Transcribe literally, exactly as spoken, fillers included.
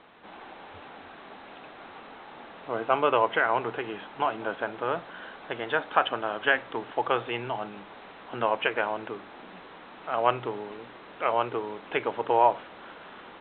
For example, the object I want to take is not in the center. I can just touch on the object to focus in on on the object that I want to I want to I want to take a photo of.